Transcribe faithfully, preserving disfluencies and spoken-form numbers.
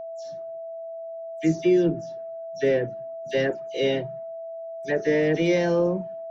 presume that, that a material